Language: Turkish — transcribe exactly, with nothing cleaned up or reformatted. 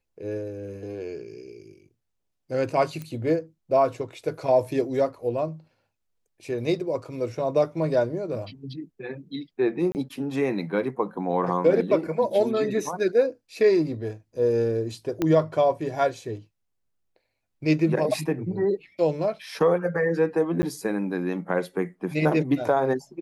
Ee, Mehmet Akif gibi daha çok işte kafiye uyak olan şey neydi bu akımları? Şu anda aklıma gelmiyor da. İkinci, senin ilk dediğin ikinci yeni garip akımı Orhan Garip Veli. akımı. Onun İkinci yeni var. öncesinde de şey gibi e, işte uyak kafi her şey. Nedim Ya falan işte gibi. biri Kimdi onlar? şöyle benzetebiliriz senin dediğin perspektiften. Bir Nedimler. tanesi